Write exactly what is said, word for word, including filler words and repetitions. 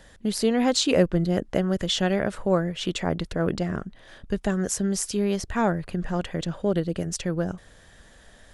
No sooner had she opened it than with a shudder of horror she tried to throw it down, but found that some mysterious power compelled her to hold it against her will.